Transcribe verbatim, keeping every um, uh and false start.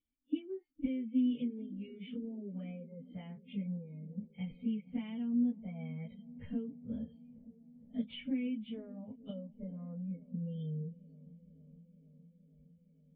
He was busy in the usual way this afternoon as he sat on the bed, coatless, a trade journal open on his knees.